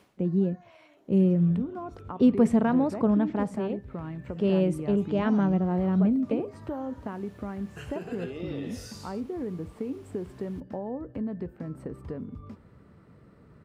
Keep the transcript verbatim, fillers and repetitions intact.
de Ye. Eh, y pues cerramos con una frase que es: el que ama verdaderamente